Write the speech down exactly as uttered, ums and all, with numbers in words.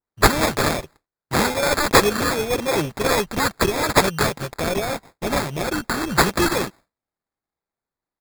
છેલ્લી ઓવરમાં ઉપરા ઉપરી ત્રણ છગ્ગા ફટકાર્યા અને અમારી ટીમ જીતી ગઈ.